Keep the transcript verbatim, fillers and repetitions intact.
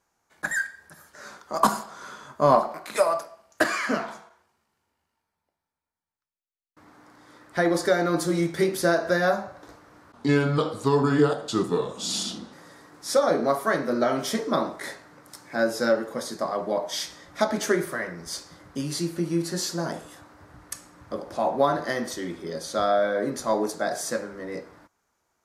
Oh, oh God. Hey, what's going on to all you peeps out there? In the Reactorverse. So, my friend, the Lone Chipmunk, has uh, requested that I watch Happy Tree Friends, Easy for You to Slay. I've got part one and two here, so in total it's about seven minute